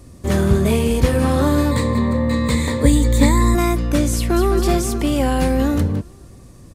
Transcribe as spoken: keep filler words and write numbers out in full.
Later on, we can let this room just be our room.